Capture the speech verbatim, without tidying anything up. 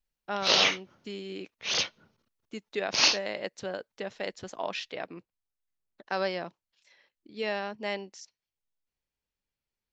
ähm, die, die dürfte, etwa, dürfte etwas aussterben. Aber ja, ja, nein,